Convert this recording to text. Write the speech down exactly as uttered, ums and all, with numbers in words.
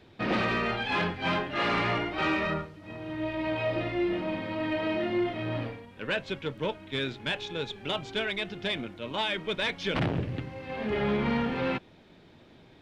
The Rats of Tobruk is matchless, blood-stirring entertainment, alive with action.